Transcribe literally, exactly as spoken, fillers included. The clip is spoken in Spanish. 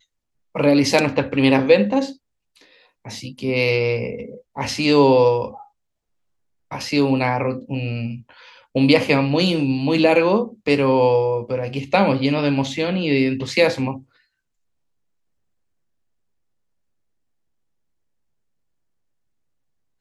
realizar nuestras primeras ventas. Así que ha sido, ha sido una, ru- un, un viaje muy, muy largo, pero, pero aquí estamos, llenos de emoción y de entusiasmo.